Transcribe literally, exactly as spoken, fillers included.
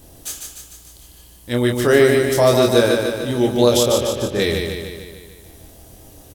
And we pray, Father, that you will bless us today.